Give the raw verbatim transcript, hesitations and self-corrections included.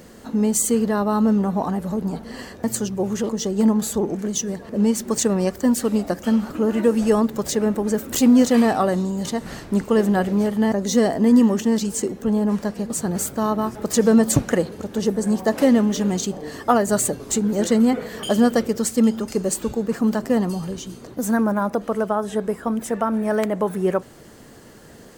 My si jich dáváme mnoho a ne vhodně, což bohužel že jenom sůl ubližuje. My potřebujeme jak ten sodný, tak ten chloridový jod, potřebujeme pouze v přiměřené ale míře, nikoli v nadměrné, takže není možné říct si úplně jenom tak, jak se nestává. Potřebujeme cukry, protože bez nich také nemůžeme žít, ale zase přiměřeně a znamená tak je to s těmi tuky, bez tuků bychom také nemohli žít. Znamená to podle vás, že bychom třeba měli nebo výrob